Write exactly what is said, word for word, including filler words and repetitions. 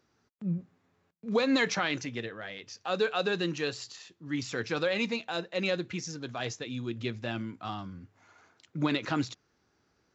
when they're trying to get it right, other other than just research, are there anything uh, any other pieces of advice that you would give them um, when it comes to